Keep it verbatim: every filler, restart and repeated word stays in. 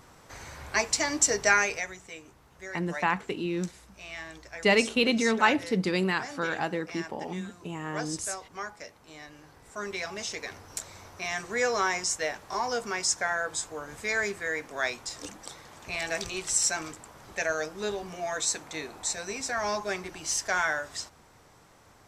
I tend to dye everything very and the brightly. Fact that you've and dedicated your life to doing that for other people and Rust Belt Market in Ferndale, Michigan, and realized that all of my scarves were very, very bright, and I need some that are a little more subdued. So these are all going to be scarves